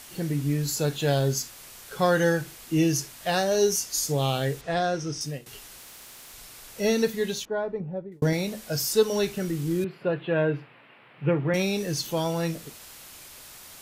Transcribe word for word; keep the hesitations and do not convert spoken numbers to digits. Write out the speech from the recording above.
can be used, such as Carter is as sly as a snake. And if you're describing heavy rain, a simile can be used, such as the rain is falling